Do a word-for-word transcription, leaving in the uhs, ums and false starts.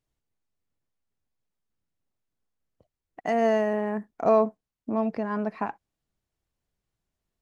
اه اه، ممكن عندك حق.